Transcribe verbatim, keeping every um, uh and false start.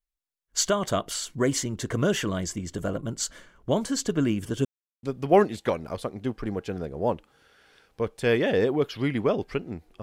Startups racing to commercialise these developments want us to believe that... A the, the warranty's gone now, so I can do pretty much anything I want. But uh, yeah, it works really well, printing